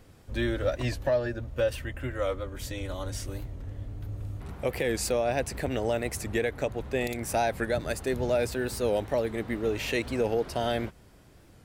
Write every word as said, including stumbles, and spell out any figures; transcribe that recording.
Dude, he's probably the best recruiter I've ever seen, honestly. Okay, so I had to come to Lennox to get a couple things. I forgot my stabilizer, so I'm probably going to be really shaky the whole time.